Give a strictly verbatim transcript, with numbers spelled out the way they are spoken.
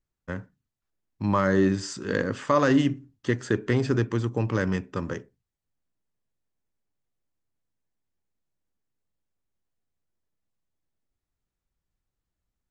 né? Mas é, fala aí o que é que você pensa, depois eu complemento também.